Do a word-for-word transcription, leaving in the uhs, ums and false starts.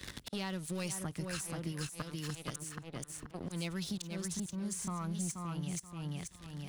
He had a voice had like a voice coyote with coyote with its. Whenever he chose to sing a song, he sang it.